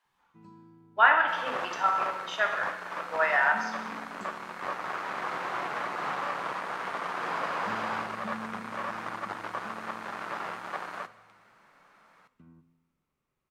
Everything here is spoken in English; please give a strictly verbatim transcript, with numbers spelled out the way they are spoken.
Why would a king be talking with a shepherd? The boy asked.